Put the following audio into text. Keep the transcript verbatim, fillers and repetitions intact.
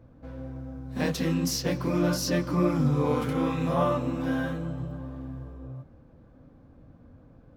Et in saecula saeculorum. Amen.